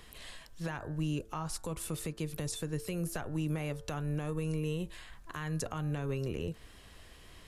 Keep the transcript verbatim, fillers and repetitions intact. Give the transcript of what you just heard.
that we ask God for forgiveness for the things that we may have done knowingly and unknowingly.